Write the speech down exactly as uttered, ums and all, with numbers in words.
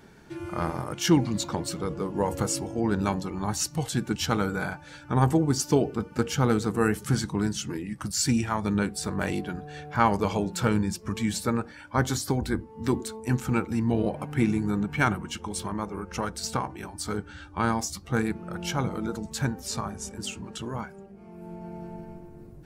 uh, a children's concert at the Royal Festival Hall in London, and I spotted the cello there. And I've always thought that the cello is a very physical instrument. You could see how the notes are made and how the whole tone is produced, and I just thought it looked infinitely more appealing than the piano, which of course my mother had tried to start me on. So I asked to play a cello, a little tenth size instrument, to write.